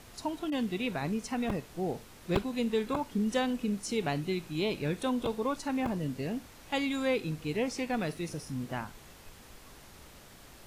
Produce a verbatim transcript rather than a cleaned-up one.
청소년들이 많이 참여했고 외국인들도 김장김치 만들기에 열정적으로 참여하는 등 한류의 인기를 실감할 수 있었습니다.